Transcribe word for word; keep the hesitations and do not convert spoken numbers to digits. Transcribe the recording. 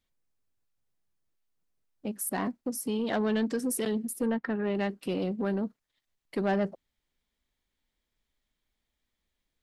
Exacto, sí. Ah, bueno, entonces elegiste una carrera que, bueno, que va de